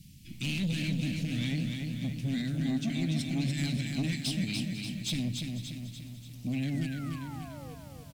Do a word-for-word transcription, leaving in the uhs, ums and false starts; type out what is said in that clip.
And then we pray a prayer, and Johnny's going to have it next week. So, whenever